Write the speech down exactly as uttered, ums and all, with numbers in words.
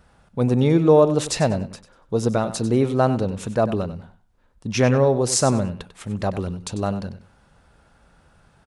When the new Lord Lieutenant was about to leave London for Dublin, the General was summoned from Dublin to London.